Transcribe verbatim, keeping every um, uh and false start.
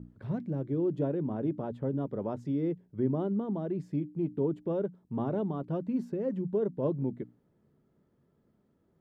ઘાત લાગ્યો જ્યારે મારી પાછળના પ્રવાસીએ વિમાનમાં મારી સીટની ટોચ પર મારા માથાથી સહેજ ઉપર પગ મૂક્યો.